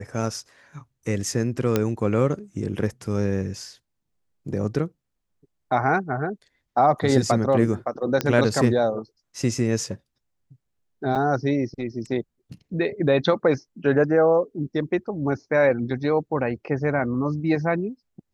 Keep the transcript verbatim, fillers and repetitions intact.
Dejas el centro de un color y el resto es de otro. Ajá, ajá. Ah, ok, No sé el si me patrón, el explico. patrón de Claro, centros sí. cambiados. Sí, sí, ese. Ah, sí, sí, sí, sí. De, de hecho, pues yo ya llevo un tiempito, muestre, a ver, yo llevo por ahí, ¿qué serán? Unos diez años